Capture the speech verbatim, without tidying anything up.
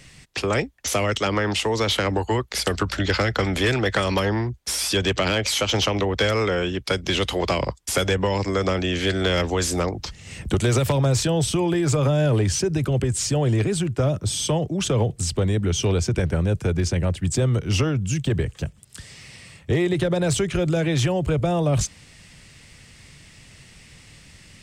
plein. Ça va être la même chose à Sherbrooke. C'est un peu plus grand comme ville, mais quand même, s'il y a des parents qui cherchent une chambre d'hôtel, euh, il est peut-être déjà trop tard. Ça déborde là, dans les villes avoisinantes. Toutes les informations sur les horaires, les sites des compétitions et les résultats sont ou seront disponibles sur le site Internet des cinquante-huitièmes Jeux du Québec. Et les cabanes à sucre de la région préparent leur